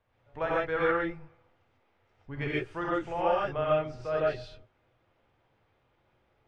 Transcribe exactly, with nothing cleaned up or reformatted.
blackberry, we get fruit fly, mums, sage,